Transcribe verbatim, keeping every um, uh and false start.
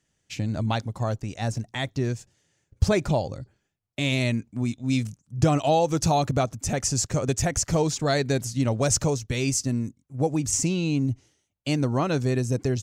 of Mike McCarthy as an active play caller. And we, we've done all the talk about the Texas, co- the Tex Coast, right? That's, you know, West Coast based. And what we've seen in the run of it is that there's